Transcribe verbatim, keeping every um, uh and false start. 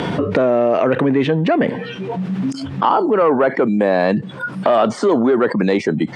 Uh, a recommendation, Jiaming? I'm going to recommend, uh, this is a weird recommendation because